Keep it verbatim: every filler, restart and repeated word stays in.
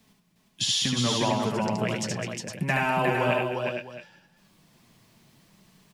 sooner rather than later. Now, uh,